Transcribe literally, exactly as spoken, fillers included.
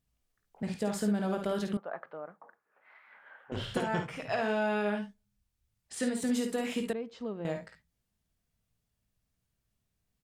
nechtěla jsem jmenovat, ale řeknu to aktor, tak uh, si myslím, že to je chytrý člověk.